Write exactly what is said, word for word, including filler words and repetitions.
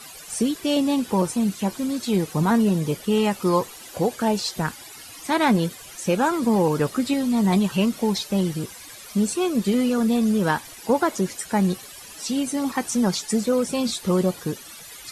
推定年俸せんひゃくにじゅうごまんえんで契約を更改した。さらに、背番号をろくじゅうななに変更している。にせんじゅうよねんにはごがつふつかにシーズン初の出場選手登録。